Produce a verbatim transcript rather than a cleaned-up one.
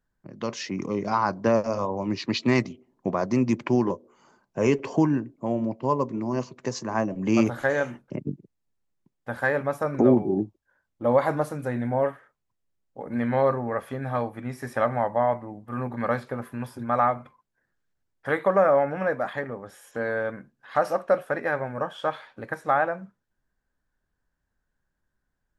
ما يقدرش يقعد ده، هو مش مش نادي، وبعدين دي بطولة. هيدخل هو مطالب ان هو ياخد كأس العالم ليه؟ فتخيل، يعني تخيل مثلا قول. لو لو واحد مثلا زي نيمار، نيمار ورافينها وفينيسيوس يلعبوا مع بعض، وبرونو جيمارايز كده في نص الملعب، الفريق كله عموما هيبقى حلو. بس آم، حاسس اكتر فريق هيبقى مرشح لكأس العالم